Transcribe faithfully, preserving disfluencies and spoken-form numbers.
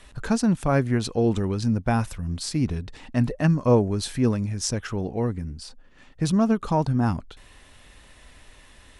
A cousin five years older was in the bathroom, seated, and M O was feeling his sexual organs. His mother called him out.